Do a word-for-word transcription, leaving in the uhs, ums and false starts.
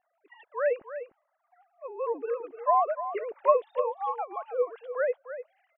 spray, spray. A little bit of the product gets close to the water. Spray, spray.